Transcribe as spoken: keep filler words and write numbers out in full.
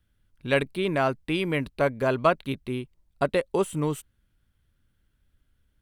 ਲੜਕੀ ਨਾਲ ਤੀਹ ਮਿੰਟ ਤੱਕ ਗੱਲਬਾਤ ਕੀਤੀ ਅਤੇ ਉਸ ਨੂੰ